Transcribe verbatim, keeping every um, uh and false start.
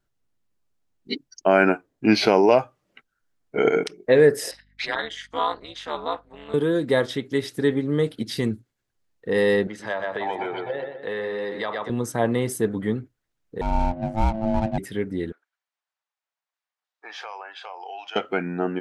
Aynen. İnşallah. Ee, Evet. Yani şu an inşallah bunları gerçekleştirebilmek için e, biz hayattayız ve e, yaptığımız her neyse bugün getirir diyelim. İnşallah inşallah olacak, ben inanıyorum.